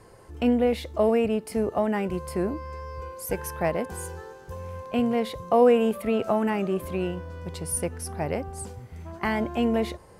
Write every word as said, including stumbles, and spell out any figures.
English oh eighty-two oh ninety-two, six credits. English oh eighty-three oh ninety-three, which is six credits. And English